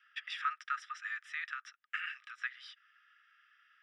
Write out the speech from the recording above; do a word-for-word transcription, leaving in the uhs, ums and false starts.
Ich fand das, was er erzählt hat, tatsächlich